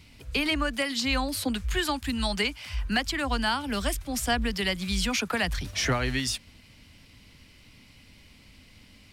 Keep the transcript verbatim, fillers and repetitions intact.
Et les modèles géants sont de plus en plus demandés. Mathieu Le Renard, le responsable de la division chocolaterie. Je suis arrivé ici